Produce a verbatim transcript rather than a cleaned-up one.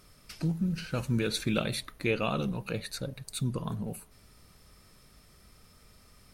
Sputend schaffen wir es vielleicht gerade noch rechtzeitig zum Bahnhof.